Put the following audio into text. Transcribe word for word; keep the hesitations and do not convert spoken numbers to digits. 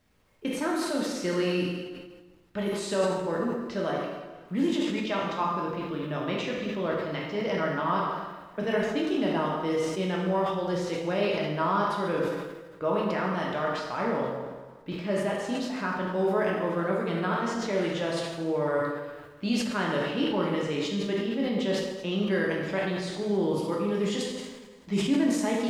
It sounds so silly, but it's so important to like really just reach out and talk with the people you know. Make sure people are connected and are not, or that are thinking about this in a more holistic way and not sort of going down that dark spiral, because that seems to happen over and over and over again, not necessarily just for these kind of hate organizations, but even in just anger and threatening schools, or, you know, there's just, the human psyche